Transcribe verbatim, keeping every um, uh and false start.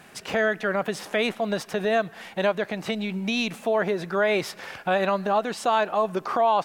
character and of his faithfulness to them and of their continued need for his grace. Uh, and on the other side of the cross,